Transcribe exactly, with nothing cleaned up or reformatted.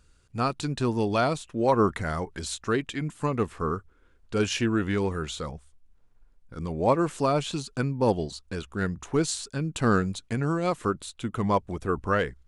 Not until the last water cow is straight in front of her does she reveal herself, and the water flashes and bubbles as Grim twists and turns in her efforts to come up with her prey.